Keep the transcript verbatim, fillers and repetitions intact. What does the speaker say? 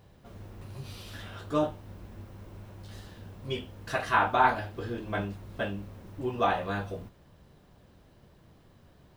ก็มีขาดขาดบ้างนะคือมันมันวุ่นวายมากผม